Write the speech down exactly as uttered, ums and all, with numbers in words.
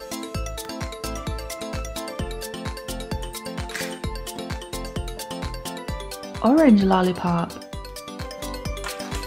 Orange lollipop.